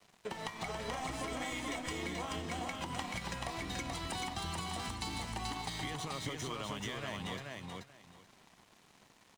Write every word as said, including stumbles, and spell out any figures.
Pienso a las ocho de la mañana.